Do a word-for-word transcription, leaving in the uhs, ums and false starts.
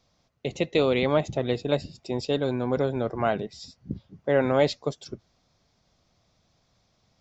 Este teorema establece la existencia de los números normales, pero no es constructivo.